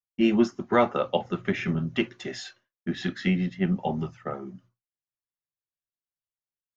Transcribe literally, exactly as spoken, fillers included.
He was the brother of the fisherman Dictys, who succeeded him on the throne.